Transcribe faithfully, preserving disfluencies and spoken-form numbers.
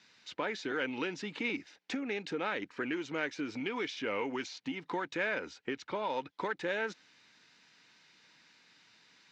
Spicer and Lindsay Keith. Tune in tonight for Newsmax's newest show with Steve Cortez. It's called Cortez